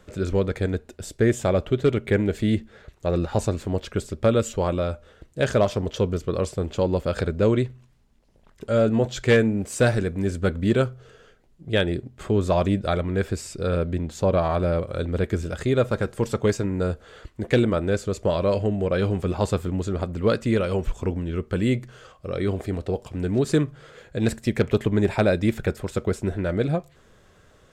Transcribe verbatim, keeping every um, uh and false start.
الاسبوع ده كانت سبيس على تويتر اتكلمنا فيه على اللي حصل في ماتش كريستال بالاس وعلى اخر عشر ماتشات بالنسبه لارسنال ان شاء الله في اخر الدوري. الماتش كان سهل بنسبه كبيره، يعني فوز عريض على منافس بينصارع على المراكز الاخيره، فكانت فرصه كويسه ان نتكلم مع الناس ونسمع ارائهم ورأيهم في اللي حصل في الموسم لحد دلوقتي، رأيهم في الخروج من اليوروبا ليج، رأيهم في متوقع من الموسم. الناس كتير كانت بتطلب مني الحلقه دي، فكانت فرصه كويسه ان احنا نعملها.